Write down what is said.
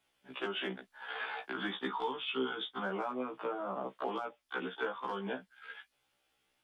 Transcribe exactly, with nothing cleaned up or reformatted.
δικαιοσύνη. Δυστυχώς στην Ελλάδα τα πολλά τελευταία χρόνια